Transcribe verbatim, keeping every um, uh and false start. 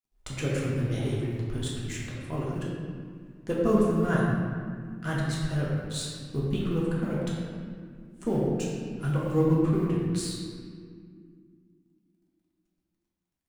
to judge from the behaviour and the persecution that followed, that both the man and his parents were people of character, thought, and honourable prudence.